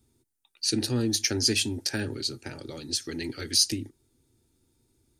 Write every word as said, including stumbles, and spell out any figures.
Sometimes transition towers are power lines running over steep.